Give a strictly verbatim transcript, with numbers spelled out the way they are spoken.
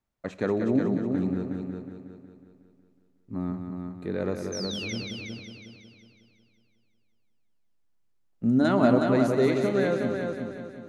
Acho que era o um ainda. Não, que ele era assim. Não, era o PlayStation mesmo.